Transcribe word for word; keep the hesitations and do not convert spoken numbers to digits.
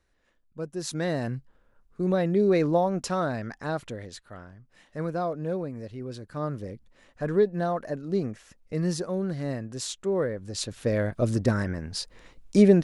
But this man, whom I knew a long time after his crime, and without knowing that he was a convict, had written out at length in his own hand the story of this affair of the diamonds, even